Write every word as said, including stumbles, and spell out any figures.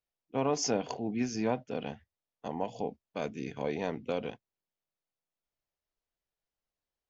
درسته خوبی زیاد داره، اما خب بدیهایی هم داره.